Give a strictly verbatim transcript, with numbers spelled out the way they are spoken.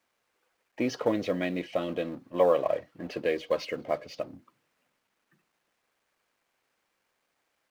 These coins are mainly found in Loralai in today's western Pakistan.